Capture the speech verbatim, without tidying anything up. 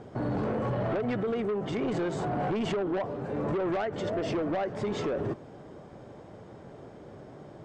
When you believe in Jesus, He's your, your righteousness, your white t-shirt.